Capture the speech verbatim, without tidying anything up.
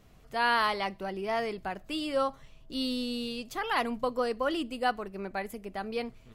está la actualidad del partido y charlar un poco de política, porque me parece que también